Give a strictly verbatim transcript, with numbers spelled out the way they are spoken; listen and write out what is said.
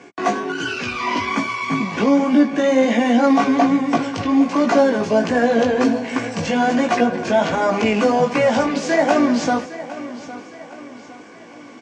ढूंढते हैं हम तुमको दर बदर, जाने कब कहाँ मिलोगे हमसे हम सब।